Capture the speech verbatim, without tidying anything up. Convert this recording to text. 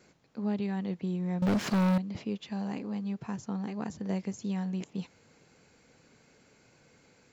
what do you want to be remembered for in the future? Like when you pass on, like what's the legacy you want to leave behind?